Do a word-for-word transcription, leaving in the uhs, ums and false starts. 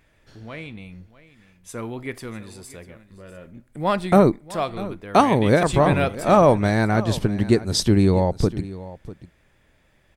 waning. So we'll get to him in just a second. But uh, why don't you oh, talk a little oh, bit there, Randy? Oh, yeah, problem. Oh, man, I've just been getting the studio all put together.